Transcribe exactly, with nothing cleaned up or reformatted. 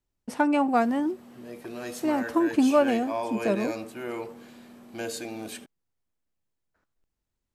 상영관은 그냥 텅 빈 거네요, 진짜로.